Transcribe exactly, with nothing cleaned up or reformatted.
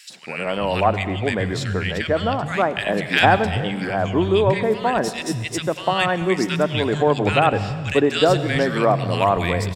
When I know a lot of people, maybe of a certain age, have not. Right. And if you haven't, and you have Hulu, okay, fine. It's, it's, it's a fine movie. There's nothing really horrible about it, but it doesn't measure up in a lot of ways.